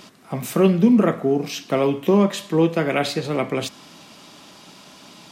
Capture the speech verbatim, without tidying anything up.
Enfront d'un recurs que l'autor explota gràcies a la plasticita.